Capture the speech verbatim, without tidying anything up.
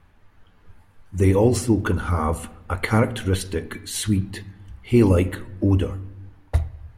They also can have a characteristic sweet, hay-like odour.